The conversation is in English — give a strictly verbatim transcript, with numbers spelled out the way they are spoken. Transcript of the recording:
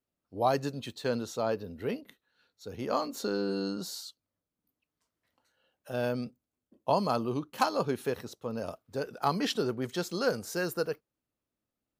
Why didn't you turn aside and drink? So he answers, um, our Mishnah that we've just learned says that a